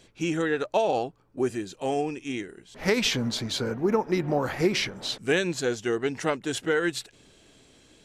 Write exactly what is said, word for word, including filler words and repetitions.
He heard it all with his own ears. Haitians, he said. We don't need more Haitians. Then, says Durbin, Trump disparaged